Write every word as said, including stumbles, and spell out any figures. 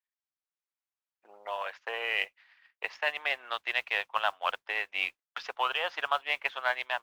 No, este, este anime no tiene que ver con la muerte. di- Se podría decir más bien que es un anime